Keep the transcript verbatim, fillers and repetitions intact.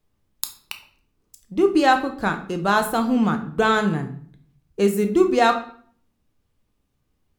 Dubia koka ebaasa ho ma Ghana. Ezi dubia